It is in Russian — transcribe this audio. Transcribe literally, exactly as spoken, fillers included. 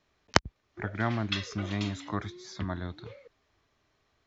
программа для снижения скорости самолета